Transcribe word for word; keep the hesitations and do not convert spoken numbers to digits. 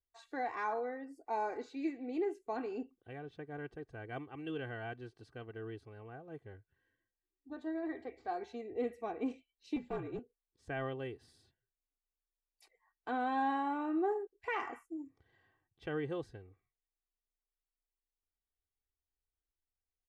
for hours. Uh, she Mina's funny. I gotta check out her TikTok. I'm I'm new to her. I just discovered her recently. I'm like, I like her. But check out her TikTok. She it's funny. She's funny. Sour Lace. Um, pass. Cherry Hilson.